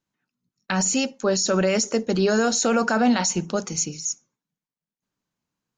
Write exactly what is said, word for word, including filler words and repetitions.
Así pues sobre este período sólo caben las hipótesis.